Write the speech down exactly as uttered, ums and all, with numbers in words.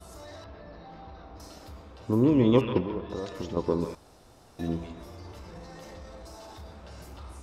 Но мне немножко было хорошо знакомо.